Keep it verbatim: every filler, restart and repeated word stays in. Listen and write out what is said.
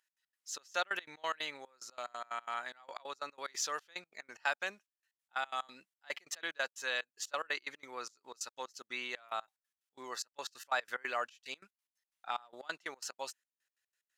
So Saturday morning was, uh, you know, I was on the way surfing, and it happened. Um, I can tell you that uh, Saturday evening was was supposed to be. Uh, we were supposed to fly a very large team. Uh, one team was supposed